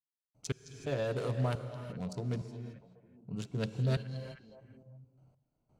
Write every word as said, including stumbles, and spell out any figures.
Ahead of my once I'm just gonna connect